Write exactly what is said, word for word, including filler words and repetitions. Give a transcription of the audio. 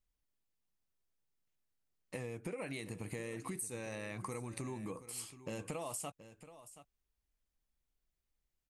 Eh, per ora niente, perché il quiz è ancora molto lungo. Eh, però sappi